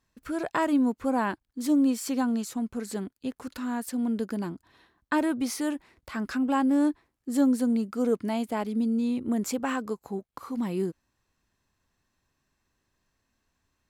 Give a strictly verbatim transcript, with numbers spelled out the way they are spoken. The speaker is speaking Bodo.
बेफोर आरिमुफोरा जोंनि सिगांनि समफोरजों एखुथा सोमोन्दो गोनां आरो बिसोर थांखांब्लानो जों जोंनि गोरोबनाय जारिमिननि मोनसे बाहागोखौ खोमायो।